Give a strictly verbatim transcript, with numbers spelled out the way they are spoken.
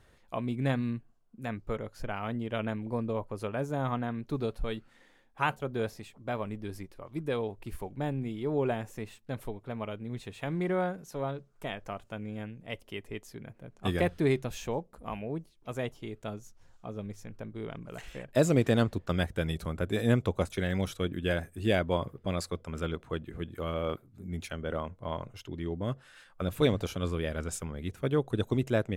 amíg nem, nem pöröksz rá annyira, nem gondolkozol ezen, hanem tudod, hogy hátradőlsz, és be van időzítve a videó, ki fog menni, jó lesz, és nem fogok lemaradni úgyse semmiről, szóval kell tartani ilyen egy-két hét szünetet. A Igen. kettő hét az sok, amúgy, az egy hét az, az ami szerintem bőven belefér. Ez, amit én nem tudtam megtenni itthon. Tehát én nem tudok azt csinálni most, hogy ugye hiába panaszkodtam az előbb, hogy, hogy a, nincs ember a, a stúdióban, hanem folyamatosan azon jár az eszem, amíg itt vagyok, hogy akkor mit lehet még